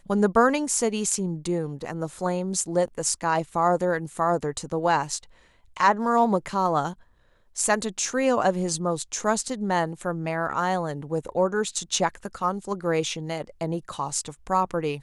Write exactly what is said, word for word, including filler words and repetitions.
When the burning city seemed doomed and the flames lit the sky farther and farther to the west, Admiral McCulloch sent a trio of his most trusted men from Mare Island with orders to check the conflagration at any cost of property.